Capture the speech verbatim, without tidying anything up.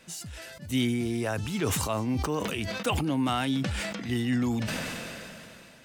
di Abilo Franco e torno mai lui